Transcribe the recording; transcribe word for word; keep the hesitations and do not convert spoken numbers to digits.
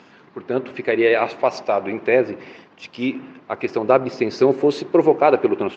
Portanto, ficaria afastado, em tese, de que a questão da abstenção fosse provocada pelo transtorno.